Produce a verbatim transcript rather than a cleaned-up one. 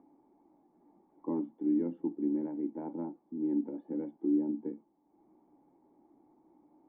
Construyó su primera guitarra mientras era estudiante.